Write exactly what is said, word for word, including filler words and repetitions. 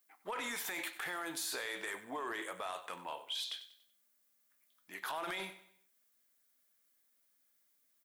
What do you think parents say they worry about the most? The economy?